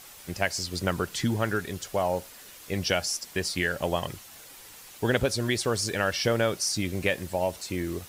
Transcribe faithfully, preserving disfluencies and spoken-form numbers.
And Texas was number two hundred twelve in just this year alone. We're going to put some resources in our show notes so you can get involved to